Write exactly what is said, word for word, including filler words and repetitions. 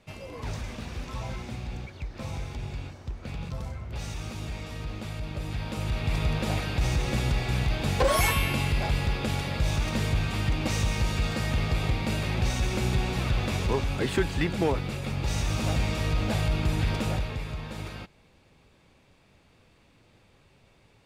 Oh, I should sleep more.